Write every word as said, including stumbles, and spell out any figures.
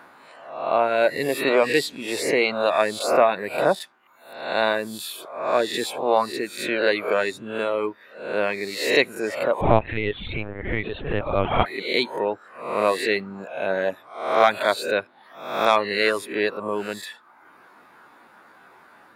Uh, in this video I'm basically just saying that I'm starting a cut, and I just wanted to let you guys know that I'm going to be sticking to this cut properly. As you've seen in the previous clip, I was back in April when I was in uh, Lancaster, now I'm in Aylesbury at the moment.